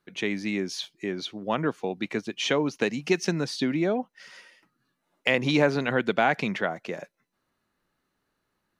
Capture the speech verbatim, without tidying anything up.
Jay-Z is is wonderful because it shows that he gets in the studio and he hasn't heard the backing track yet.